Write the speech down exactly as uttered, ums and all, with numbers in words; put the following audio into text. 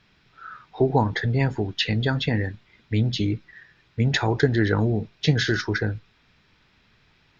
湖广承天府潜江县人，民籍，明朝政治人物、进士出身。